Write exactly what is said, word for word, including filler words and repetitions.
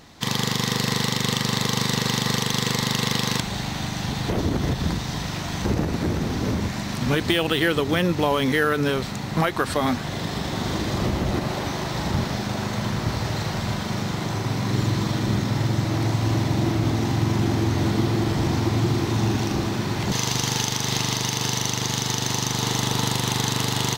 You might be able to hear the wind blowing here in the microphone.